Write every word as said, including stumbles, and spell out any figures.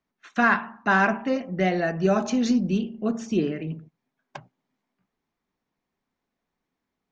Fa parte della diocesi di Ozieri.